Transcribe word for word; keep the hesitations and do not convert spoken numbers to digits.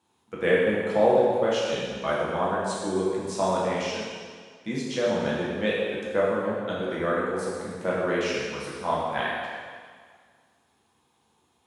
but they have been called in question by the modern school of consolidation. These gentlemen admit that the government under the Articles of Confederation was a compact.